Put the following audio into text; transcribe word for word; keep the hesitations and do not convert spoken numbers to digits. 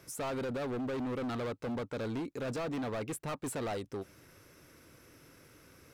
ಸಾವಿರದ ಒಂಬೈನೂರ ನಲವತ್ತೊಂಬತ್ತರಲ್ಲಿ ರಜಾದಿನವಾಗಿ ಸ್ಥಾಪಿಸಲಾಯಿತು.